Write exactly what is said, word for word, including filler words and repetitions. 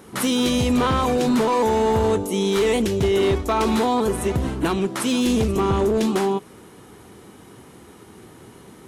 Mtima umo tiende pamoja na mtima umo.